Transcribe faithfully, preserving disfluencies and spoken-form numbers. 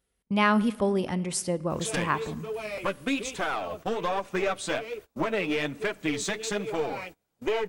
Now he fully understood what was to happen. But Beach Towel pulled off the upset, winning in fifty-six and four. They're